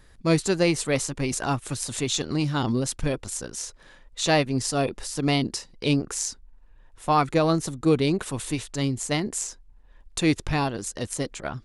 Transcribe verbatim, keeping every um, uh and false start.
Most of these recipes are for sufficiently harmless purposes. Shaving soap, cement, inks, five gallons of good ink for fifteen cents, tooth powders, et cetera.